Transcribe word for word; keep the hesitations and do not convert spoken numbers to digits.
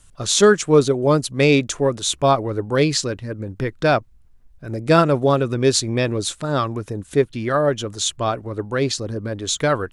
A search was at once made toward the spot where the bracelet had been picked up, and the gun of one of the missing men was found within fifty yards of the spot where the bracelet had been discovered.